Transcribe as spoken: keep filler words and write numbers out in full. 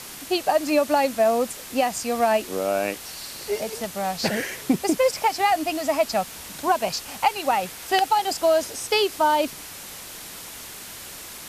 Keep under your blindfold. Yes, you're right. Right. It's a brush. We're supposed to catch her out and think it was a hedgehog. Rubbish. Anyway, so the final scores, Steve five,